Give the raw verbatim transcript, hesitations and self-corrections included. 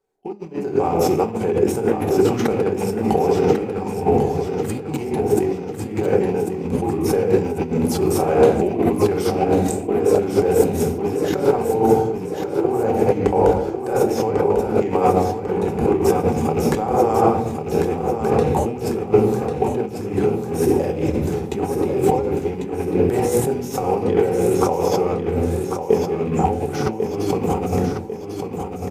Unmittelbares Landfeld ist der Zustand der Branche. Wie geht es den FliegerInnen, den ProduzentInnen zurzeit, wo uns ja schon oder ist alles bestens, Stadt Hamburg oder Hip-Hop, das ist heute unser Thema mit dem Produzenten Franz Glaser, Franz Glaser, mit Grundzirkel und dem Zirkel C R E, die uns in die Folge geben, den besten Sound, ihr werdet es raushören, im Hauptstuhl von Franz.